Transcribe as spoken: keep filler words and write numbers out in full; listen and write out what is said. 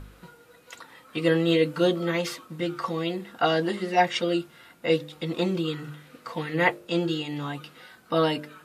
You're gonna need a good, nice, big coin. Uh, this is actually a, an Indian coin, not Indian like, but like